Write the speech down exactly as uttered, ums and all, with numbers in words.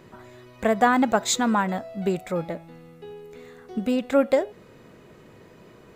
പ്രധാന ഭക്ഷണമാണ് beetroot. Beetroot